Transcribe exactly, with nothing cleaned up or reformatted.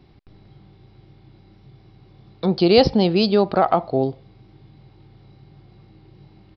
интересные видео про акул